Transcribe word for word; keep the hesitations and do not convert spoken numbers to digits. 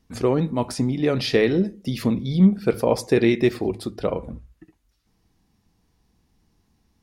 Freund Maximilian Schell die von ihm verfasste Rede vorzutragen.